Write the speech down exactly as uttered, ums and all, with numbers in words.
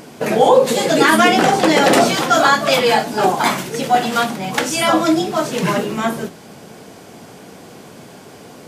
ちょっと流れ星のようにシュッとなってるやつを絞りますね。こちらもにこ絞ります。